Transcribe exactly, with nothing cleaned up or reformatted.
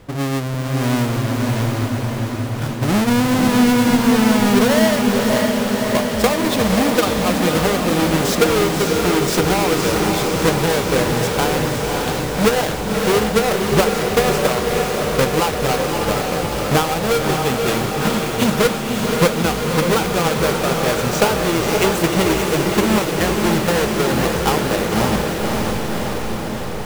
Television media has been helping in stereotypical scenarios from her films, and yeah, here we go. That's the first up, the Black Guy. Now I know you're thinking, but no, the Black Guy does that best, and sadly it is the case in pretty much every horror film out there.